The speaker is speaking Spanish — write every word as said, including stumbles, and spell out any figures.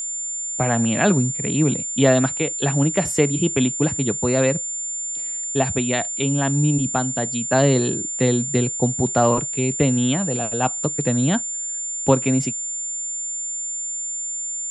para mí era algo increíble. Y además que las únicas series y películas que yo podía ver, las veía en la mini pantallita del, del, del computador que tenía, de la laptop que tenía, porque ni siquiera